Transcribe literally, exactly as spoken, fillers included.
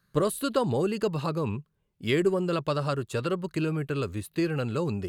ప్రస్తుత మౌలిక భాగం ఏడు వందల పదహారు చదరపు కిలోమీటర్ల విస్తీర్ణంలో ఉంది.